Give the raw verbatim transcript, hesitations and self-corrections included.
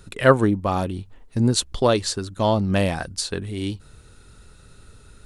"Everybody in this place has gone mad," said he.